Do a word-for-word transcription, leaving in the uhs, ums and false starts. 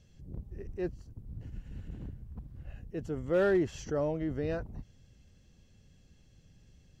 it's it's a very strong event.